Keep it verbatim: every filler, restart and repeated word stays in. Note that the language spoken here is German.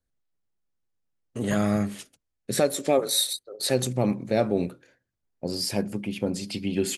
Ja, ist halt super, ist, ist halt super Werbung. Also es ist halt wirklich, man sieht die Videos